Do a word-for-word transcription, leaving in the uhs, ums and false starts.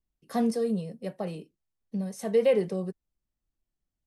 感情移入、やっぱり、あの、喋れる動物